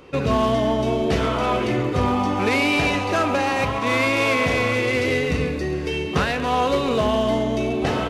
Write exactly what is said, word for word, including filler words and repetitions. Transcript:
You go, now you go. Please come back, dear. I'm all alone.